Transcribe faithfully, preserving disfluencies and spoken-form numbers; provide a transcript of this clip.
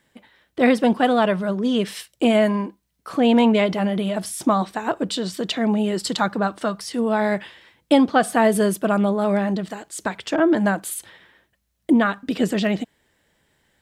There has been quite a lot of relief in claiming the identity of small fat, which is the term we use to talk about folks who are in plus sizes, but on the lower end of that spectrum. And that's not because there's anything